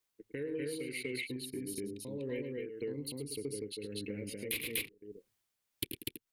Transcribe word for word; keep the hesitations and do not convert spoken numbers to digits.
The parallel social species tolerate their unspecific during gas tank.